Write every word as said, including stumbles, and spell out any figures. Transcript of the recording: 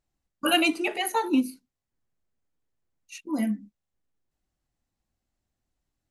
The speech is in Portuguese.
Olha, eu nem tinha pensado nisso. Excelente.